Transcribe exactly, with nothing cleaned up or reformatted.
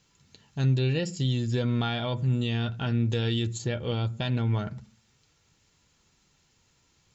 And this is my opinion, and it's a final one.